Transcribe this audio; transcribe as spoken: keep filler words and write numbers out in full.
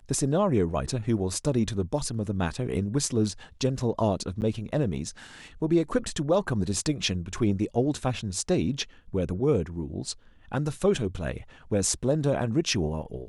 The scenario writer, who will study to the bottom of the matter in Whistler's gentle art of making enemies, will be equipped to welcome the distinction between the old-fashioned stage, where the word rules, and the photoplay, where splendor and ritual are all.